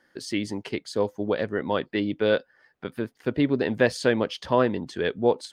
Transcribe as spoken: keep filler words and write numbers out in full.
the season kicks off or whatever it might be. But but for, for people that invest so much time into it, what's